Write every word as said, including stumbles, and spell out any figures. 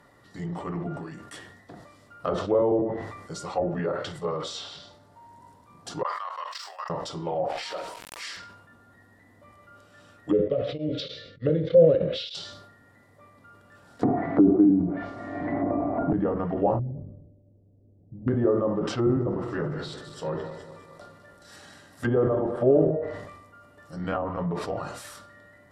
the Incredible Greek, as well as the whole Reactiverse to another Try Not to Laugh challenge. We have battled many times. There's been video number one, video number two, number three on this, sorry. Video number four, and now number five.